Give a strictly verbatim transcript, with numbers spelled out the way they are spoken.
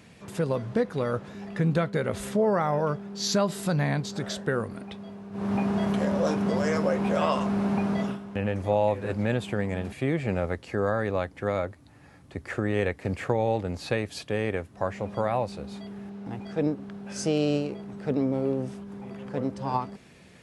Philip Bickler conducted a four-hour self-financed experiment. Can't let go of my job. It involved administering an infusion of a curare-like drug to create a controlled and safe state of partial paralysis. I couldn't see, couldn't move, couldn't talk.